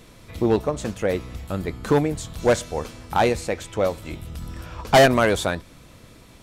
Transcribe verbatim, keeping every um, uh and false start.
We will concentrate on the Cummins Westport I S X twelve G. I am Mario Sanchez.